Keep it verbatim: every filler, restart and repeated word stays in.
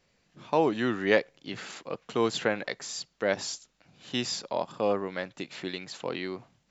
How would you react if a close friend expressed his or her romantic feelings for you